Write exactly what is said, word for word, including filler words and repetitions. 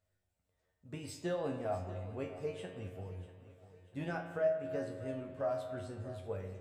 Be still in Yahweh, and wait patiently for him. Do not fret because of him who prospers in his way,